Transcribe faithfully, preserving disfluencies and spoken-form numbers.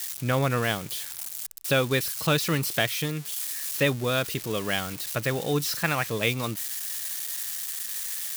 no one around. So with closer inspection, there were people around, but they were all just kind of like laying on.